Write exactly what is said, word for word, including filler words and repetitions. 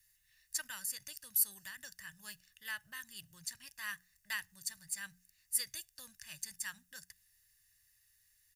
Trong đó, diện tích tôm sú đã được thả nuôi là ba nghìn bốn trăm héc ta, đạt một trăm phần trăm. Diện tích tôm thẻ chân trắng được